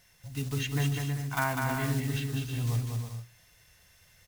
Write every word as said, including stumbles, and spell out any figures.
The Bushman and the Little Bushman River.